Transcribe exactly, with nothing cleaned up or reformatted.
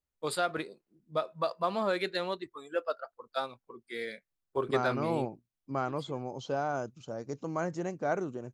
O sea, pri- va- va- vamos a ver qué tenemos disponible para transportarnos, porque, porque también, Mano, mano, somos, o sea, tú sabes que estos manes tienen carro, tú tienes